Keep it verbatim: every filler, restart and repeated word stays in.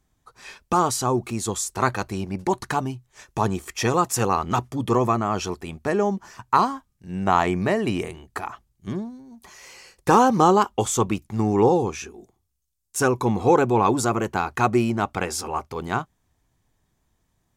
Pásavky so strakatými bodkami, pani včela celá napudrovaná žltým peľom a najmä Lienka. Hmm, tá mala osobitnú lóžu. Celkom hore bola uzavretá kabína pre Zlatoňa,